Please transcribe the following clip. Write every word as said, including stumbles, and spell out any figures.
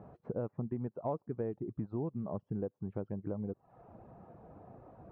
äh, von dem jetzt ausgewählte Episoden aus den letzten, ich weiß gar nicht, wie lange wir das